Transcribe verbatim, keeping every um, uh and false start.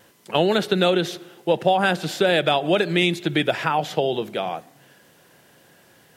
I want us to notice what Paul has to say about what it means to be the household of God.